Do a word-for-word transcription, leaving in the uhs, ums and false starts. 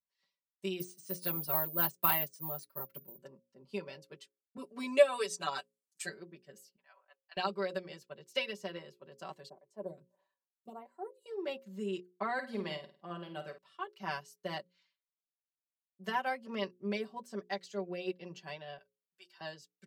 these systems are less biased and less corruptible than, than humans, which w- we know is not true because, you know, an, an algorithm is what its data set is, what its authors are, et cetera. But I heard you make the argument on another podcast that that argument may hold some extra weight in China because